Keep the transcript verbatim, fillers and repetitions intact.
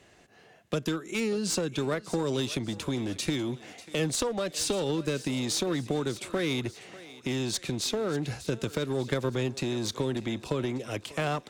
But there is a direct correlation between the two, and so much so that the Surrey Board of Trade is concerned that the federal government is going to be putting a cap